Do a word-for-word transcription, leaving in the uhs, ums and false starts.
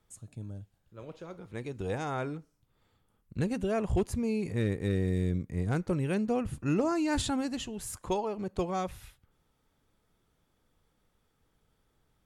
המשחקים האלה. למרות שאגב, נגד ריאל, נגד ריאל, חוץ מאנטוני רנדולף, לא היה שם איזשהו סקורר מטורף.